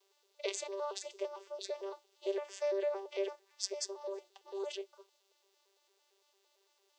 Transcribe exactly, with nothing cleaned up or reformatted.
Ese nuevo sistema funcionó y el orfebre banquero se hizo muy, muy rico.